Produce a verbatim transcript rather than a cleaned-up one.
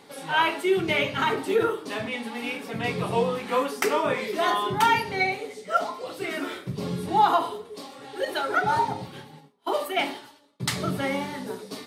I do, Nate, I do. That means we need to make a Holy Ghost noise. That's um, right, Nate. Hosanna. Whoa. This is a Hosanna. Hosanna.